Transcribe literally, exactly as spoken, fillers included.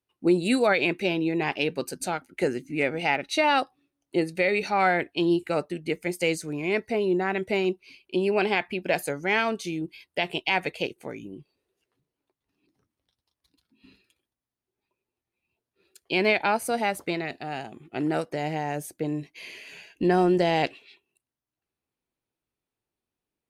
when you are in pain, you're not able to talk, because if you ever had a child, it's very hard, and you go through different stages when you're in pain, you're not in pain, and you want to have people that's around you that can advocate for you. And there also has been a um, a note that has been known that